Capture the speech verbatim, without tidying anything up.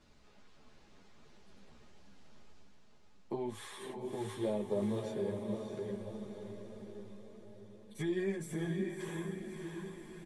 Uf, uf, la verdad no sé, no sé. Sí, sí.